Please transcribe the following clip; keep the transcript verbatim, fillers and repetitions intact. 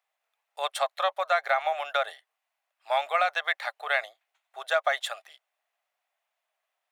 ଓ ଛତ୍ରପଦା ଗ୍ରାମ ମୁଣ୍ଡରେ ମଙ୍ଗଳାଦେବୀ ଠାକୁରାଣୀ ପୂଜା ପାଇଛନ୍ତି।